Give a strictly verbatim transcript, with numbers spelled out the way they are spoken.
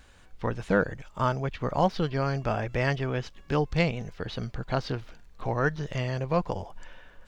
for the third, on which we're also joined by banjoist Bill Payne for some percussive chords and a vocal.